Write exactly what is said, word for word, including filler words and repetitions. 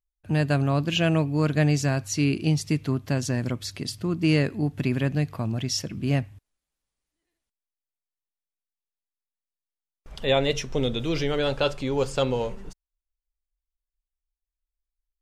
nedavno održanog u organizaciji Instituta za evropske studije u Privrednoj komori Srbije. Ja neću puno da dužim, imam jedan kratki uvod samo